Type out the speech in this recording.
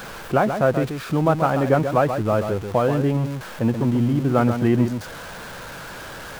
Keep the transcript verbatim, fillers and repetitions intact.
Gleichzeitig schlummerte eine ganz weiche Seite, vor allen Dingen, wenn es um die Liebe seines Lebens